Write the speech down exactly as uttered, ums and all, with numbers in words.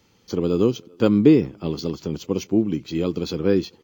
treballadors, també els dels transports públics i altres serveis,